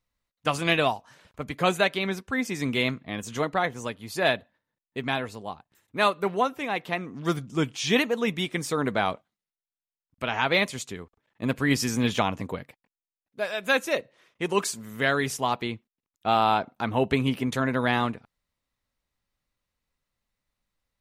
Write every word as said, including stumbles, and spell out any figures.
Doesn't at all. But because that game is a preseason game, and it's a joint practice, like you said, it matters a lot. Now, the one thing I can re- legitimately be concerned about, but I have answers to, in the preseason is Jonathan Quick. Th- that's it. He looks very sloppy. Uh, I'm hoping he can turn it around.